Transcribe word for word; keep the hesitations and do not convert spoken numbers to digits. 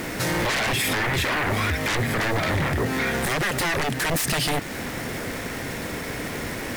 Ich freue mich auch. Danke für eure Einladung. Würde da um künstliche